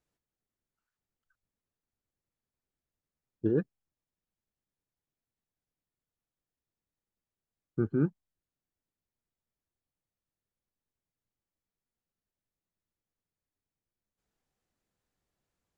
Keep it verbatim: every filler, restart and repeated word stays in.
Sì. Mhm.